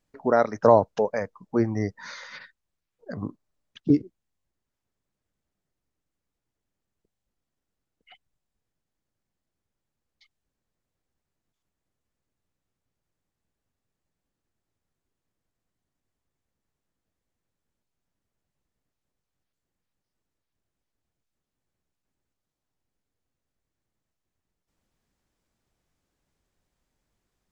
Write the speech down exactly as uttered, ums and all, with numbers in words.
curarli troppo, ecco, quindi ehm, chi-